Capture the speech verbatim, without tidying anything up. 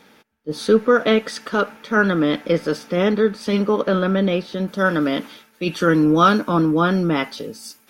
The Super X Cup tournament is a standard single-elimination tournament featuring one-on-one matches.